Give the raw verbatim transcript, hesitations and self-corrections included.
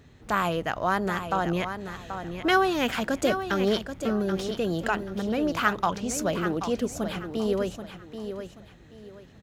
ใจแต่ว่าณตอนเนี้ยไม่ว่ายังไงใครก็เจ็บเอางี้มึงคิดอย่างนี้ก่อนมันไม่มีทางออกที่สวยหรูที่ทุกคนแฮปปี้เว้ย